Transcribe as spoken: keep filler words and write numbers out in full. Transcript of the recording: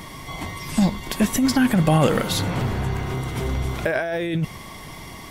Well, that thing's not gonna bother us. I...